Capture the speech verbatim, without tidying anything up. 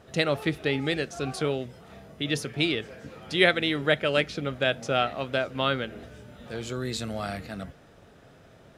ten or fifteen minutes until he disappeared. Do you have any recollection of that uh, of that moment? There's a reason why I kind of